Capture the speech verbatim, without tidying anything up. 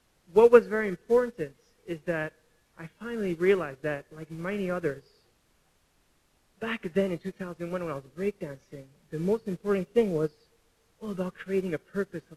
what was very important is that I finally realized that, like many others, back then in two thousand one when I was breakdancing, the most important thing was all about creating a purpose of